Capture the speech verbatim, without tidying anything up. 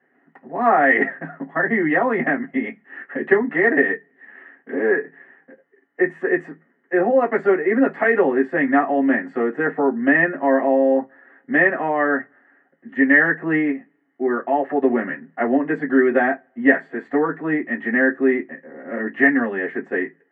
Why? Why are you yelling at me? I don't get it. Uh, it's it's the whole episode. Even the title is saying not all men. So it's therefore men are all men are generically or awful to women. I won't disagree with that. Yes, historically and generically, or generally, I should say,